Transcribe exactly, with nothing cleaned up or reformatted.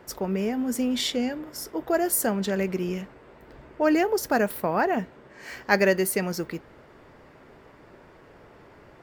Comemos e enchemos o coração de alegria. Olhamos para fora, agradecemos o que